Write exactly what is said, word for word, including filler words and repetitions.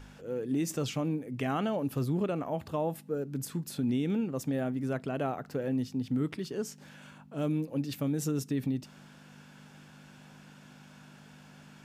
äh, lese das schon gerne und versuche dann auch drauf äh, Bezug zu nehmen, was mir ja, wie gesagt, leider aktuell nicht, nicht möglich ist. Ähm, und ich vermisse es definitiv.